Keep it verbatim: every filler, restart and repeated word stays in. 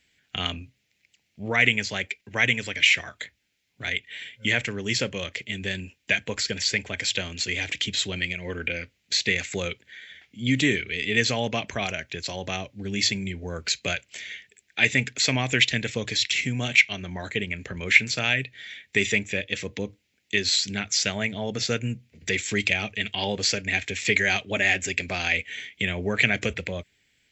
Um, writing is like writing is like a shark, right? You have to release a book, and then that book's going to sink like a stone. So you have to keep swimming in order to stay afloat. You do. It is all about product. It's all about releasing new works. But I think some authors tend to focus too much on the marketing and promotion side. They think that if a book is not selling all of a sudden, they freak out and all of a sudden have to figure out what ads they can buy. You know, where can I put the book?